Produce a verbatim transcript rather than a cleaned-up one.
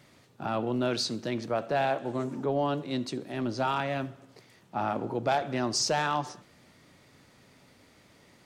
Uh, we'll notice some things about that. We're going to go on into Amaziah. Uh, we'll go back down south.